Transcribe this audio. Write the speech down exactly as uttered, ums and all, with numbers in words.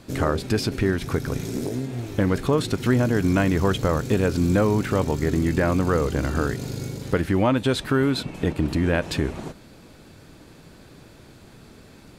cars disappears quickly. And with close to three hundred ninety horsepower, it has no trouble getting you down the road in a hurry. But if you want to just cruise, it can do that too.